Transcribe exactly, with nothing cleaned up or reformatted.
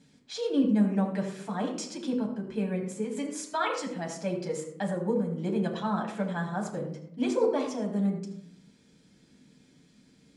She need no longer fight to keep up appearances in spite of her status as a woman living apart from her husband. Little better than a...